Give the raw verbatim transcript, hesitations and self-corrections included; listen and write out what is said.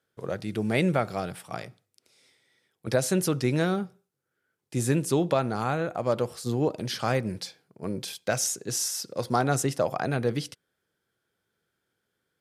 oder die Domain war gerade frei. Und das sind so Dinge, die sind so banal, aber doch so entscheidend. Und das ist aus meiner Sicht auch einer der wichtigsten.